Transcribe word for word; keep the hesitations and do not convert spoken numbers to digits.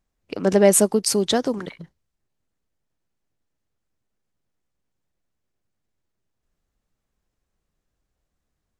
मतलब ऐसा कुछ सोचा तुमने?